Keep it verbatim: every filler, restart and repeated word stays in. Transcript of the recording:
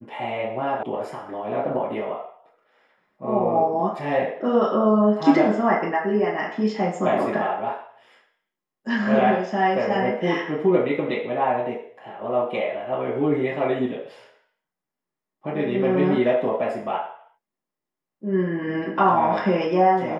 แพงมาก ตั๋วละ สามร้อย แล้วแต่เบาะเดียวอะ เออ๋อ อ ใช่ เออ ๆ ถค้ิดาแถบึงบ สมัยเป็นนักเรียนอะ ที่ใช้ส่แวนลด อะ ปดสิบ บาทเปล่า? ใช่ไหม ใแต่ชไ่ ๆ ปพูด ไปพูดแบบนี้กับเด็กไม่ได้นะ เด็กหาว่าเราแก่นะ ถ้าไปพูดอย่างงี้ให้เขาได้ยินอะ เพราะเอดี๋ยวนี้มันไม่มีืม แล้วตั๋ว แปดสิบ บาท อืม อ๋อ ใช่ โอเค แย่ใเลช่ ย